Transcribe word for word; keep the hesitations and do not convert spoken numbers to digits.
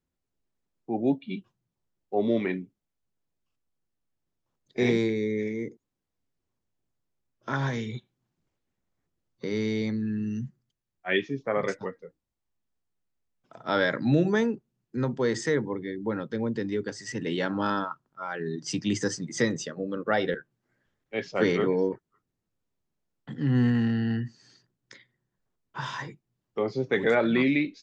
Fubuki o Mumen. ¿Eh? Eh, ay. em, Ahí sí está la respuesta. a ver, Moomen no puede ser porque, bueno, tengo entendido que así se le llama al ciclista sin licencia, Moomen Rider. Exacto. Pero. mm, ay, Entonces te queda pucha, no. Lily,